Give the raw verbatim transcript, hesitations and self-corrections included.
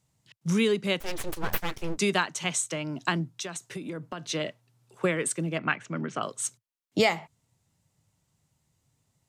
really pay attention to that, frankly, and do that testing and just put your budget where it's going to get maximum results. Yeah.